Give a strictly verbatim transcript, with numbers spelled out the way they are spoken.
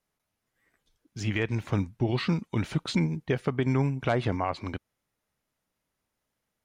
Sie werden von Burschen und Füchsen der Verbindung gleichermaßen getrennt.